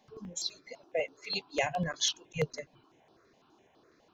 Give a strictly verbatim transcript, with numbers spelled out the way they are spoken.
Musik bei Philipp Jarnach studierte.